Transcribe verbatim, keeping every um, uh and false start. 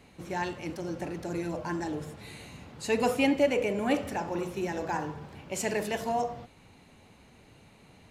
en todo el territorio andaluz. Soy consciente de que nuestra policía local es el reflejo